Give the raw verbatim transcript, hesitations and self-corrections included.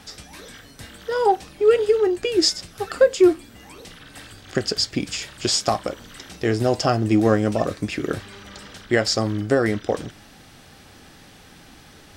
No, you inhuman beast! How could you? Princess Peach, just stop it. There's no time to be worrying about our computer. We have some very important